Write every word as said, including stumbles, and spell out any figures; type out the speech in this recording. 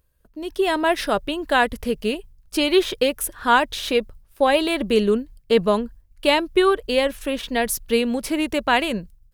আপনি কি আমার শপিং কার্ট থেকে চেরিশএক্স হার্ট শেপ ফয়েলের বেলুন এবং ক্যাম্পিউর এয়ার ফ্রেশনার স্প্রে মুছে দিতে পারেন?